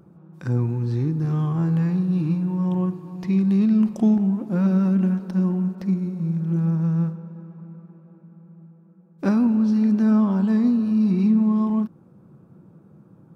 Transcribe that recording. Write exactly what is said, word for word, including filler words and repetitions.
أو زد عليه ورتل القرآن ترتيلا أو زد عليه